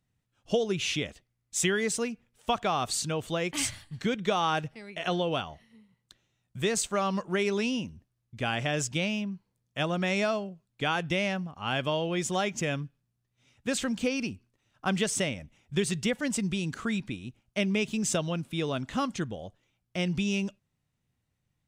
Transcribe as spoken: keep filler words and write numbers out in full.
Holy shit. Seriously? Fuck off, snowflakes. Good God. LOL. This from Raylene. Guy has game. L M A O. Goddamn, I've always liked him. This from Katie. I'm just saying, there's a difference in being creepy and making someone feel uncomfortable and being